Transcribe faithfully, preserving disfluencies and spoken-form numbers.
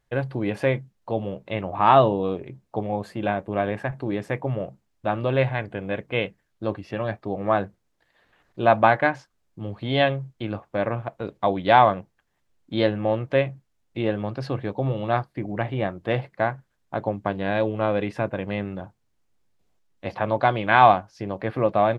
estuviese como enojado, eh, como si la naturaleza estuviese como dándoles a entender que lo que hicieron estuvo mal. Las vacas mugían y los perros eh, aullaban, y el monte, y el monte surgió como una figura gigantesca acompañada de una brisa tremenda. Esta no caminaba, sino que flotaba